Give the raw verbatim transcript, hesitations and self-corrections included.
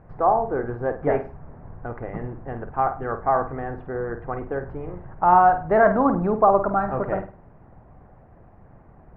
installed, or does that take? Yes. Okay, and and the power, there are power commands for twenty thirteen? Uh, there are no new power commands okay. for